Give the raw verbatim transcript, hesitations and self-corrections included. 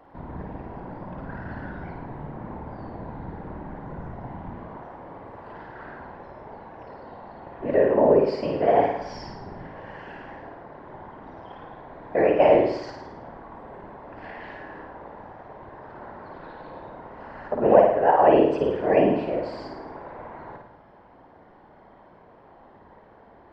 You don't always see this. There he goes. I've been waiting for that I E T for ages.